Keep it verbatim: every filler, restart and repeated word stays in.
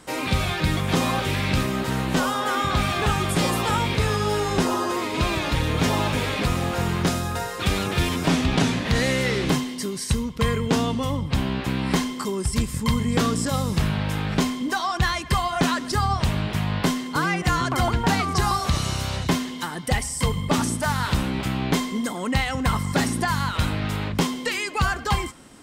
Ehi, tu superuomo, così furioso, non hai coraggio, hai dato il peggio, adesso basta, non è una festa, ti guardo in